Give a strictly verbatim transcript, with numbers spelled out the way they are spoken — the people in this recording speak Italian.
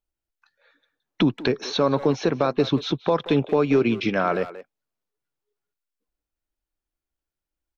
Tutte sono conservate sul supporto in cuoio originale.